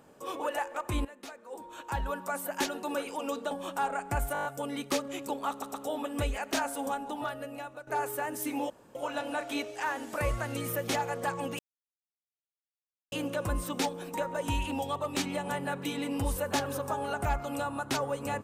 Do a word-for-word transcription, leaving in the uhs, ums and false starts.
Wala ka pinagbago, alwan pa sa alon kung may unod daw. Ara ka sa akong likod, kung akak ako man may atrasuhan. Tumanan nga batasan, simuko ko lang nakitaan. Pre, tanin sa diakada kung di ka man subong, gabayiin mo nga pamilya nga nabilin mo sa dalam sa panglakaton nga mataway nga